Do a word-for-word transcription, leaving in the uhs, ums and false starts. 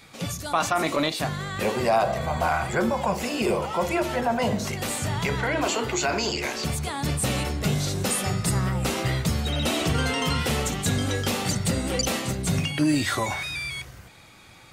Pásame con ella. Pero cuídate, mamá. Yo en vos confío. Confío plenamente. Y el problema son tus amigas. Tu hijo